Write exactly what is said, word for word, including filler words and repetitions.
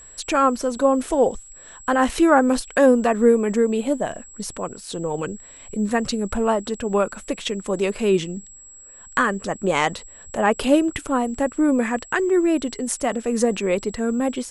Charms has gone forth, and I fear I must own that rumour drew me hither," responded Sir Norman, inventing a polite little work of fiction for the occasion. "And let me add that I came to find that rumour had underrated instead of exaggerated Her Majesty's